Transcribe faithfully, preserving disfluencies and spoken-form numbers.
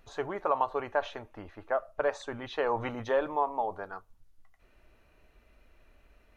Ha seguito la maturità scientifica presso il liceo Viligelmo a Modena.